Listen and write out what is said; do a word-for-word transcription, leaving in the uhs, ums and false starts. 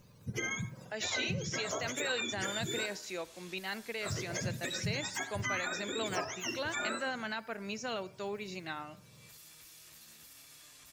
Així, si estem realitzant una creació combinant creacions de tercers, com per exemple un article, hem de demanar permís a l'autor original.